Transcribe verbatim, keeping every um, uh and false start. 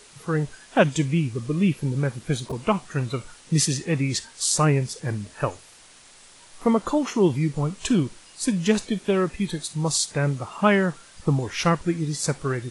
referring had to be the belief in the metaphysical doctrines of Missus Eddy's Science and Health. From a cultural viewpoint, too, suggestive therapeutics must stand the higher, the more sharply it is separated